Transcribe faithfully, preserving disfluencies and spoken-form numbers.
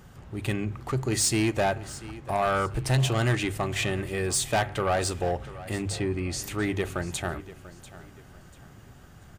we can quickly see that our potential energy function is factorizable into these three different terms.